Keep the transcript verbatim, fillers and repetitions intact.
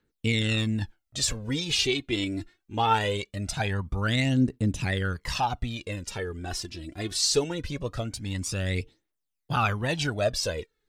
in just reshaping my entire brand, entire copy, and entire messaging. I have so many people come to me and say, wow, I read your website